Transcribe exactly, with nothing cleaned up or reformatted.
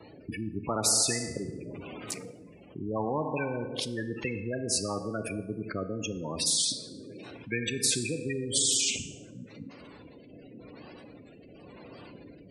vive para sempre. E a obra que Ele tem realizado na vida de cada um de nós. Bendito seja Deus.